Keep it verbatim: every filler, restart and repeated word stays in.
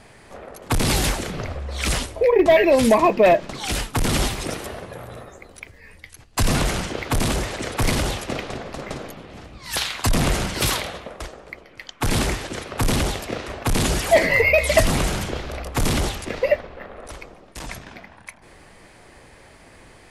Kurwa, ile on ma H P?